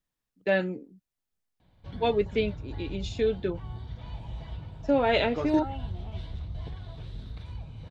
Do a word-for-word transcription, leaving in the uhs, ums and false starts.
than what we think it, it should do. So I, I feel